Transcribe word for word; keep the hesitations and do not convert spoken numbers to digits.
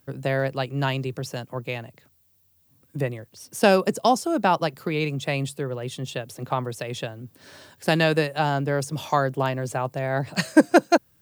they're at like ninety percent organic vineyards. So it's also about like creating change through relationships and conversation. Because I know that um, there are some hardliners out there